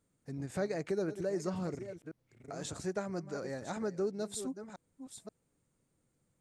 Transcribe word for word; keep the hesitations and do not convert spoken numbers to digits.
ان فجأة كده بتلاقي ظهر شخصية احمد، يعني احمد داود نفسه